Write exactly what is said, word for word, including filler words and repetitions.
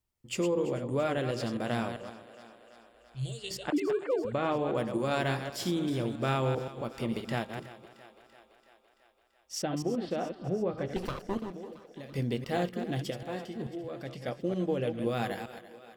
mchoro wa duara la zambarau. Moses aliweka ubao wa duara chini ya ubao wa pembe tatu. Sambusa huwa katika umbo la pembe tatu na chapati huwa katika umbo la duara.